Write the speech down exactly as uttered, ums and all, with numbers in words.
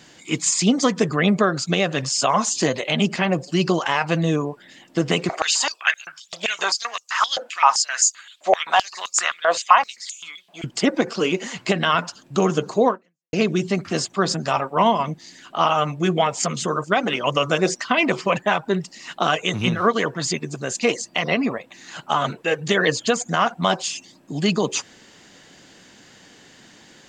it seems like the Greenbergs may have exhausted any kind of legal avenue that they could pursue. I mean, you know, there's no appellate process for a medical examiner's findings. You, you typically cannot go to the court. Hey, we think this person got it wrong. Um, we want some sort of remedy, although that is kind of what happened uh, in, mm-hmm. in earlier proceedings in this case. At any rate, um, there is just not much legal tr-